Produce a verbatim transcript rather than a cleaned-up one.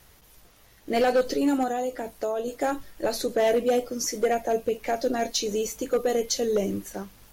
Nella dottrina morale cattolica la superbia è considerata il peccato narcisistico per eccellenza.